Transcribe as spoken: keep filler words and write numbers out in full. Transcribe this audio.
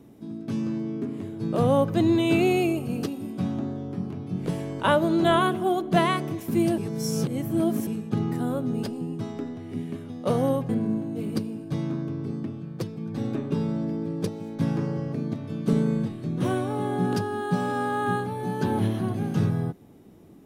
Open me, I will not hold back and feel you see the feet coming. Open me, ah.